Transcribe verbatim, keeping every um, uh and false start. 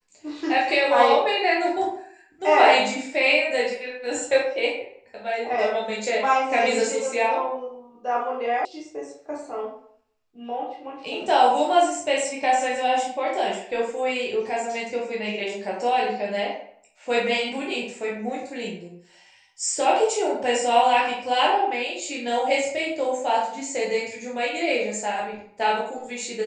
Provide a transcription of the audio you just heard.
É porque o Aí, homem, né, não, não vai é, de fenda, de não sei o quê. Mas é, normalmente é mas camisa esse social. do da mulher de especificação. Um monte, um monte de coisa. Então, algumas especificações eu acho importante, porque eu fui, o casamento que eu fui na igreja católica, né, foi bem bonito, foi muito lindo. Só que tinha um pessoal lá que claramente não respeitou o fato de ser dentro de uma igreja, sabe? Tava com um vestido